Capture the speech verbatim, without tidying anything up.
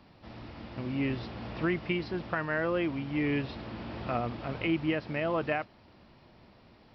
And we used three pieces primarily. We used um, an A B S male adapter.